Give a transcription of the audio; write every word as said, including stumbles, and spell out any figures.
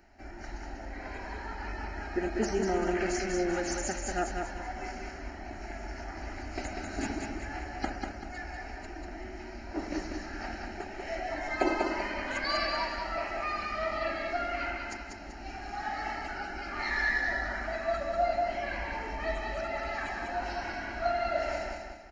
Been a busy morning getting all this set up.